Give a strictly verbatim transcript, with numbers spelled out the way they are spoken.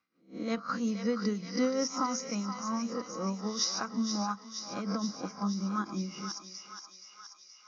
est privé de deux cent cinquante euros chaque mois est donc profondément injuste.